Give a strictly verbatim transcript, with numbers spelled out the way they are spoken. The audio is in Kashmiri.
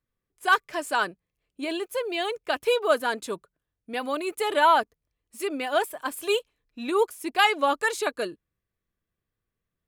ژکھ کھسان ییٚلہ نہٕ ژٕ میٲنۍ کتھٕے بوزان چھُکھ۔ مےٚ ووٚنُے ژےٚ راتھ ز مےٚ ٲس اصلی لیوک سکائی واکر شکل۔